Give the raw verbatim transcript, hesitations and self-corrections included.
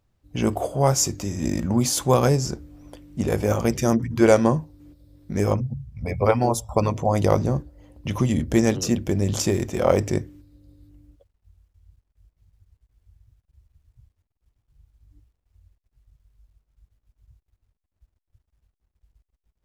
Je crois c'était Luis Suarez. Il avait arrêté un but de la main, mais vraiment, mais vraiment en se prenant pour un gardien. Du coup, il y a eu penalty et le penalty a été arrêté.